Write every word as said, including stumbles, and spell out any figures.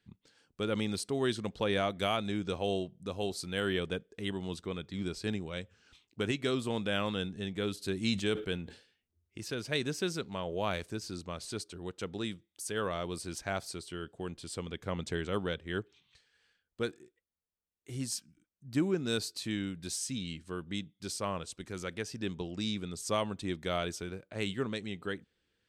But I mean, the story's going to play out. God knew the whole the whole scenario that Abram was going to do this anyway. But he goes on down and, and goes to Egypt, and he says, hey, this isn't my wife. This is my sister, which I believe Sarai was his half-sister, according to some of the commentaries I read here. But he's doing this to deceive or be dishonest because I guess he didn't believe in the sovereignty of God. He said, hey, you're going to make me a great